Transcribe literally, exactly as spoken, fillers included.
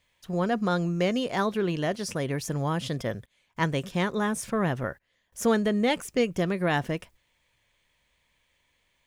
It's one among many elderly legislators in Washington, and they can't last forever. So in the next big demographic